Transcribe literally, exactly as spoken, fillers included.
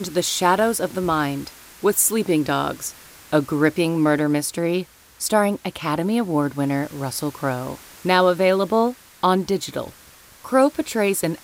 The Shadows of the Mind with Sleeping Dogs, a gripping murder mystery starring Academy Award winner Russell Crowe. Now available on digital. Crowe portrays an